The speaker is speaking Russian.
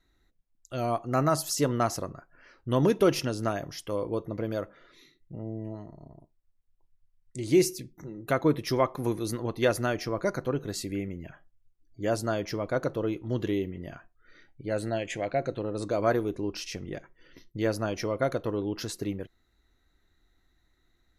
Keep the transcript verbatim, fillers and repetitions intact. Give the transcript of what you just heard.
на нас всем насрано. Но мы точно знаем, что вот, например, есть какой-то чувак, вот я знаю чувака, который красивее меня. Я знаю чувака, который мудрее меня. Я знаю чувака, который разговаривает лучше, чем я. Я знаю чувака, который лучше стример.